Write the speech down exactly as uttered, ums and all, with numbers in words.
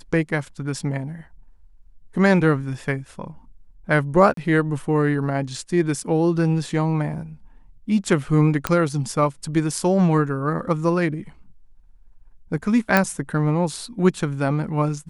spake after this manner, Commander of the faithful, I have brought here before your majesty this old and this young man, each of whom declares himself to be the sole murderer of the lady. The caliph asked the criminals which of them it was